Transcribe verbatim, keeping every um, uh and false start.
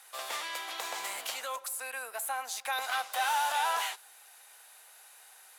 既読スルーがさんじかんあったら